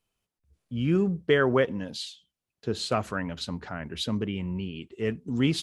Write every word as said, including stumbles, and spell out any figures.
you bear witness to suffering of some kind or somebody in need. It re-